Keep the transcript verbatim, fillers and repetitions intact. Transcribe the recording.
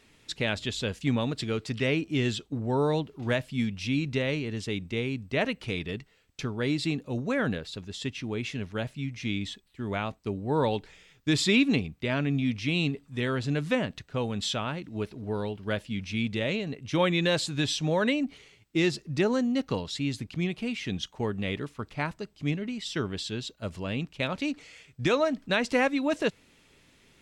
Cast just a few moments ago. Today is World Refugee Day. It is a day dedicated to raising awareness of the situation of refugees throughout the world. This evening, down in Eugene, there is an event to coincide with World Refugee Day. And joining us this morning is Dylan Nichols. He is the Communications Coordinator for Catholic Community Services of Lane County. Dylan, nice to have you with us.